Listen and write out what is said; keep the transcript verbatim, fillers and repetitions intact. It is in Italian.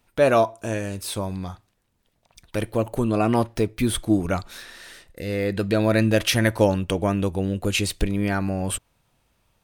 però eh, insomma, per qualcuno la notte è più scura e dobbiamo rendercene conto quando comunque ci esprimiamo su